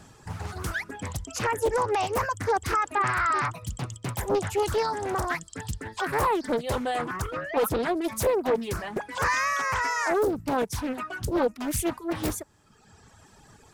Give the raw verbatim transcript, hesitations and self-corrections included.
长颈鹿没那么可怕吧？你确定吗？嗨，朋友们，我从来没见过你们。啊、哦，抱歉，我不是故意想。